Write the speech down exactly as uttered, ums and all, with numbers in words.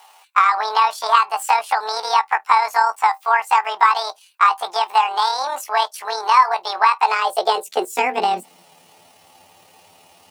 Uh, we know she had the social media proposal to force everybody uh, to give their names, which we know would be weaponized against conservatives.